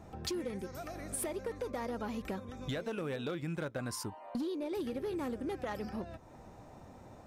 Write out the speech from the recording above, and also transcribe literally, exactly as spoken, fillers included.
చూడండి, సరికొత్త ధారావాహిక ఎదలోయల్లో ఇంద్రధనస్సు ఈ నెల ఇరవై నాలుగున ప్రారంభం.